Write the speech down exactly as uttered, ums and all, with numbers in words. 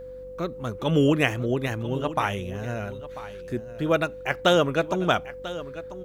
ก็มันก็มูดไงมูดไงมูดก็ไปอย่างเงี้ยคือพี่ว่านักแอคเตอร์มันก็ต้องแบบ